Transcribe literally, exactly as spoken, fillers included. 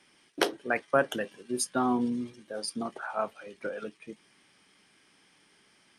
Like Bartlett, this dam does not have hydroelectric